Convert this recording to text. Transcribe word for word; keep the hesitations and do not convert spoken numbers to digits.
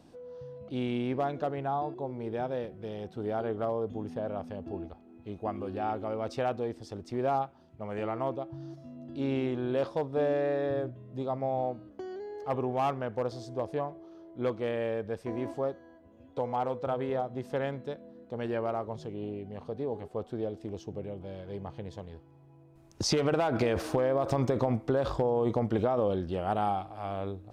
Y iba encaminado con mi idea de, de estudiar el grado de Publicidad y Relaciones Públicas. Y cuando ya acabé bachillerato hice selectividad, no me dio la nota. Y lejos de, digamos, abrumarme por esa situación, lo que decidí fue tomar otra vía diferente que me llevara a conseguir mi objetivo, que fue estudiar el ciclo superior de, de imagen y sonido. Sí, es verdad que fue bastante complejo y complicado el llegar a, a,